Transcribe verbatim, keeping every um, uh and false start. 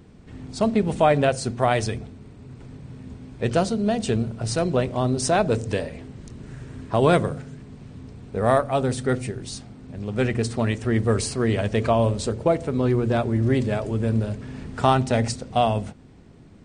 Some people find that surprising. It doesn't mention assembling on the Sabbath day. However, there are other scriptures. In Leviticus twenty-three, verse three, I think all of us are quite familiar with that. We read that within the context of